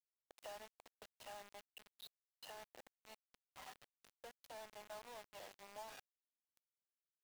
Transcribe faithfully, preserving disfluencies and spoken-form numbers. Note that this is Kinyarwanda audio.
cyane cyane cyane cyane nabonye nyuma